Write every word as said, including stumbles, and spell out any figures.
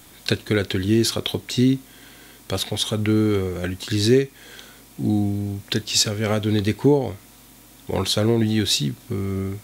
Peut-être que l'atelier sera trop petit, parce qu'on sera deux à l'utiliser, ou peut-être qu'il servira à donner des cours. Bon, le salon, lui aussi, peut,